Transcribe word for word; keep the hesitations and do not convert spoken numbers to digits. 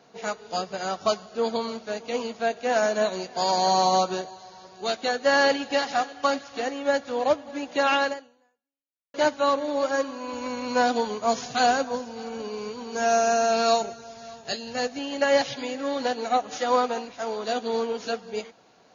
الحق فأخذتهم فكيف كان عقاب وكذلك حقت كلمة ربك على الذين كفروا أنهم أصحاب النار الذين يحملون العرش ومن حوله يسبحون